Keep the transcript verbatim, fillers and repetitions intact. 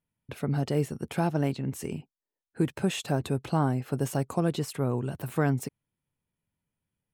from her days at the travel agency, who'd pushed her to apply for the psychologist role at the forensic